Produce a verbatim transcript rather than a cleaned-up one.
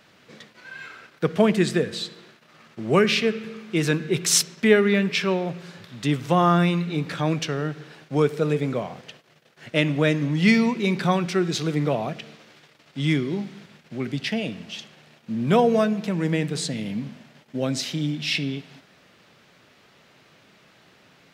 The point is this: worship is an experiential, divine encounter with the living God. And when you encounter this living God, you will be changed. No one can remain the same once he, she